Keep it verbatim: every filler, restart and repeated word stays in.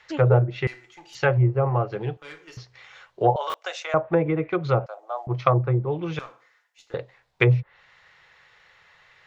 kadar bir şey. Bütün kişisel hijyen malzemeni koyabiliriz. O alıp da şey yapmaya gerek yok zaten. Ben bu çantayı dolduracağım. İşte beş